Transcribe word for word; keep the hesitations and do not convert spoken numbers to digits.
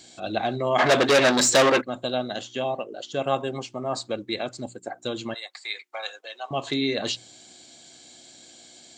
لأنه إحنا بدينا نستورد مثلا أشجار، الأشجار هذه مش مناسبة لبيئتنا فتحتاج مياه كثير، بينما في أشجار